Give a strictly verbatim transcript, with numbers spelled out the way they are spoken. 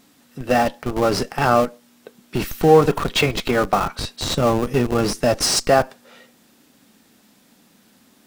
that was out before the quick change gearbox. So it was that step